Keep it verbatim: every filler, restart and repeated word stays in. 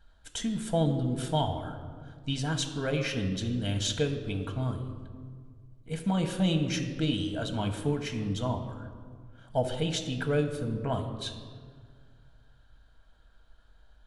Too fond and far, these aspirations in their scope incline. If my fame should be, as my fortunes are, of hasty growth and blight,